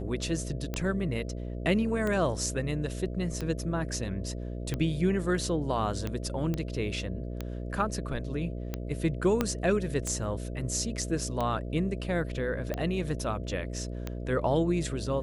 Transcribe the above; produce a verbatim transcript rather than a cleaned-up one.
which is to determine it anywhere else than in the fitness of its maxims to be universal laws of its own dictation. Consequently, if it goes out of itself and seeks this law in the character of any of its objects, there always results